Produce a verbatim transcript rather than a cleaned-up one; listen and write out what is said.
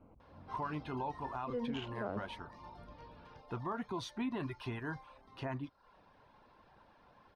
according to local altitude and air pressure. The vertical speed indicator can